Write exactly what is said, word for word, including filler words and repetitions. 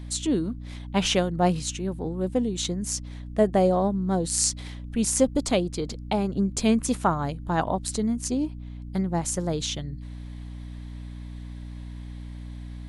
It's true, as shown by history of all revolutions, that they are most precipitated and intensify by obstinacy and vacillation.